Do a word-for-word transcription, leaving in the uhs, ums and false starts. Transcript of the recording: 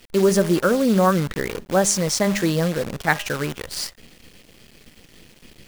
It was of the early Norman period, less than a century younger than Castra Regis.